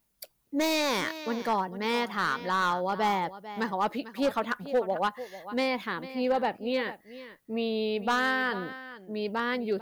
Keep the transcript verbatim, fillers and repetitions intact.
แม่วันก่อนแม่ถามเราว่าแบบหมายความว่าพี่พี่เขาถามพูดบอกว่าแม่ถามพี่ว่าแบบเนี่ยมีบ้านมีบ้านอยู่